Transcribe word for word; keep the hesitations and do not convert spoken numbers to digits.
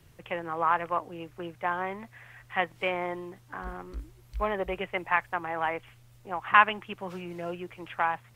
And a lot of what we've we've done has been um, one of the biggest impacts on my life. You know, having people who you know you can trust